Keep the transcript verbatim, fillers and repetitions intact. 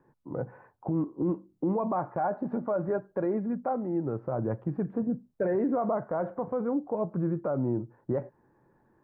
Com um, um abacate você fazia três vitaminas, sabe? Aqui você precisa de três abacates para fazer um copo de vitamina. E é